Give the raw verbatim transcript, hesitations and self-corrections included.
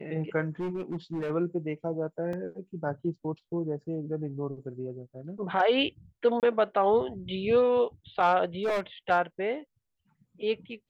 Country में उस level पे देखा जाता है कि बाकी स्पोर्ट्स को जैसे एकदम इग्नोर कर दिया जाता है ना। भाई तुम मैं बताऊं, जियो सा, जियो हॉटस्टार पे एक एक